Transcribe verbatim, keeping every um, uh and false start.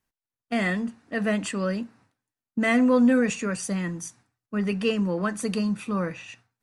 And, eventually, man will nourish your sands, where the game will once again flourish.